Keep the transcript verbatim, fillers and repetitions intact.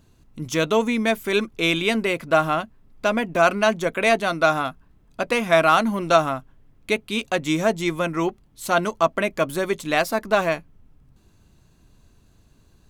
ਜਦੋਂ ਵੀ ਮੈਂ film "alien" ਦੇਖਦਾ ਹਾਂ ਤਾਂ ਮੈਂ ਡਰ ਨਾਲ ਜਕੜਿਆਂ ਜਾਂਦਾ ਹਾਂ ਅਤੇ ਹੈਰਾਨ ਹੁੰਦਾ ਹਾਂ ਕਿ ਕੀ ਅਜਿਹਾ ਜੀਵਨ ਰੂਪ ਸਾਨੂੰ ਆਪਣੇ ਕਬਜ਼ੇ ਵਿੱਚ ਲੈ ਸਕਦਾ ਹੈ।